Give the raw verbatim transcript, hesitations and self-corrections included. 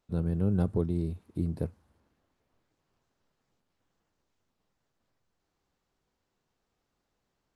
También, ¿no? Napoli, Inter.